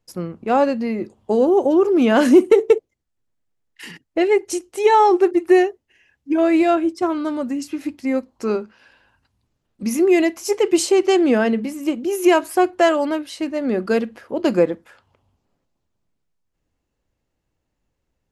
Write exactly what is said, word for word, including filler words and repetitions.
Ya dedi o olur mu ya? Evet, ciddiye aldı bir de. Yo yo, hiç anlamadı. Hiçbir fikri yoktu. Bizim yönetici de bir şey demiyor. Hani biz biz yapsak der, ona bir şey demiyor. Garip. O da garip.